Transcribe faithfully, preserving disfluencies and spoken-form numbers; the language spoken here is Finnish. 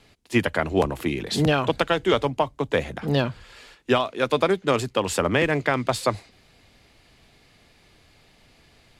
siitäkään huono fiilis. Joo. Totta kai työt on pakko tehdä. Joo. Ja, ja tota, nyt ne on sitten ollut siellä meidän kämpässä.